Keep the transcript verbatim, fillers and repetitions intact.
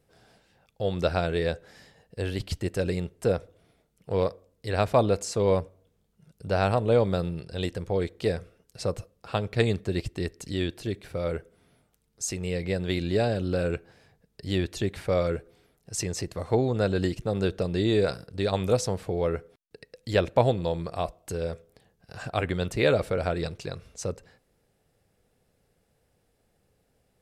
om det här är riktigt eller inte. Och i det här fallet så, det här handlar ju om en, en liten pojke, så att han kan ju inte riktigt ge uttryck för sin egen vilja eller ge uttryck för sin situation eller liknande, utan det är ju det är andra som får hjälpa honom att eh, argumentera för det här egentligen. Så att